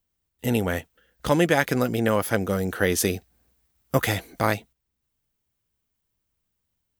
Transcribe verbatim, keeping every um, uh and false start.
Anyway, call me back and let me know if I'm going crazy. Okay, bye.